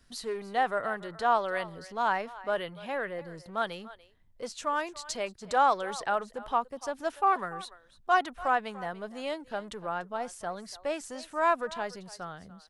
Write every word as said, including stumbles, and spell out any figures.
who never earned a dollar in his life but inherited his money, is trying to take the dollars out of the pockets of the farmers by depriving them of the income derived by selling spaces for advertising signs.